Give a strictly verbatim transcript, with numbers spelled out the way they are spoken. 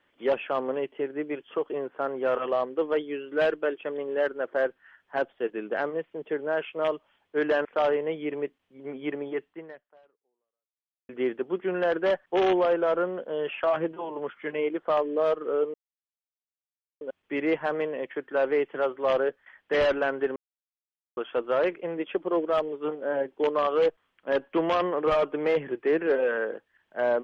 yaşamını itirdi, bir çox insan yaralandı və yüzlər, bəlkə minlər nəfər həbs edildi. Amnesty International ölən sayını iyirmi yeddi nəfər bildirdi. Bu günlərdə o olayların şahidi olmuş Güneyli fəalların biri həmin kütləvi etirazları dəyərləndirməyə çalışacaq. İndiki proqramımızın qonağı Duman Radmehridir.